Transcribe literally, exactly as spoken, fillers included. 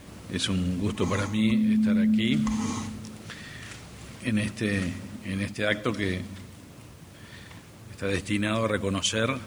Es un gusto para mí estar aquí en este, en este acto que está destinado a reconocer